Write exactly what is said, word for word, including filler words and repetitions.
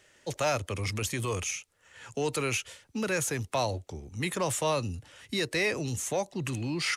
Voltar para os bastidores. Outras merecem palco, microfone e até um foco de luz